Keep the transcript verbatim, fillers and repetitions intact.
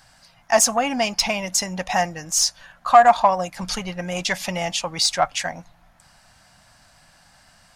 As a way to maintain its independence, Carter Hawley completed a major financial restructuring.